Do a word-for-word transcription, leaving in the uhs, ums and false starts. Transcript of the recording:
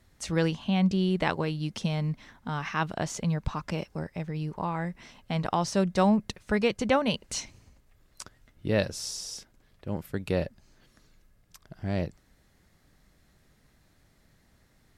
It's really handy. That way you can uh, have us in your pocket wherever you are. And also don't forget to donate. Yes. Don't forget. All right.